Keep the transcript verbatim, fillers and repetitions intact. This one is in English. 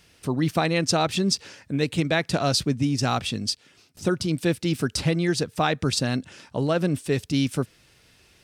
for refinance options, and they came back to us with these options. thirteen fifty for ten years at five percent, eleven fifty for